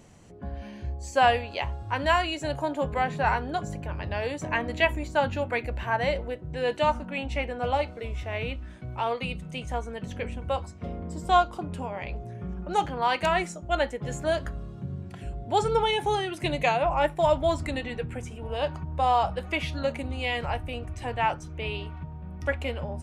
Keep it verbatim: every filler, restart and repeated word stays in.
So yeah, I'm now using a contour brush that I'm not sticking up my nose, and the Jeffree Star Jawbreaker palette with the darker green shade and the light blue shade. I'll leave details in the description box to start contouring. I'm not gonna lie guys, when I did this look, wasn't the way I thought it was gonna go. I thought I was gonna do the pretty look, but the fish look in the end I think turned out to be freaking awesome.